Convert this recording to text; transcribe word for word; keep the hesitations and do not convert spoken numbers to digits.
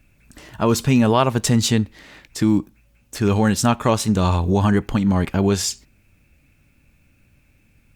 I was paying a lot of attention to to the Hornets not crossing the one hundred point mark. I was